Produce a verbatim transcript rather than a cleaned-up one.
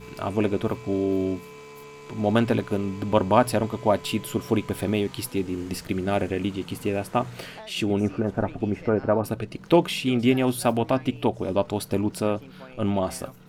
a avut legătură cu momentele când bărbații aruncă cu acid sulfuric pe femei, o chestie din discriminare, religie, chestia de asta, și un influencer a făcut mișto de treaba asta pe TikTok și indienii au sabotat TikTok-ul, i-au dat o steluță în masă.